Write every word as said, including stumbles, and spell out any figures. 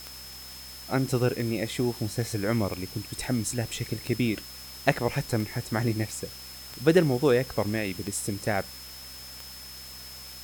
انتظر اني اشوف مسلسل عمر اللي كنت متحمس له بشكل كبير، اكبر حتى من حتم علي نفسه، وبدأ الموضوع يكبر معي بالاستمتاع